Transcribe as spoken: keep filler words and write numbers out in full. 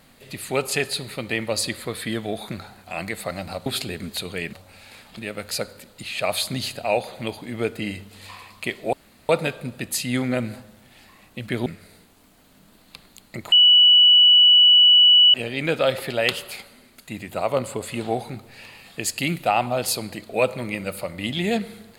Die Fortsetzung von dem, was ich vor vier Wochen angefangen habe, Berufsleben zu reden. Und ich habe gesagt, ich schaffe es nicht, auch noch über die geordneten Beziehungen im Beruf. Ihr erinnert euch vielleicht, die, die da waren vor vier Wochen, es ging damals um die Ordnung in der Familie